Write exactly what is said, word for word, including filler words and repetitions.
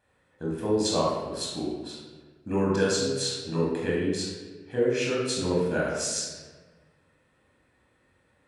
and philosophical schools, nor deserts, nor caves, hair shirts, nor fasts.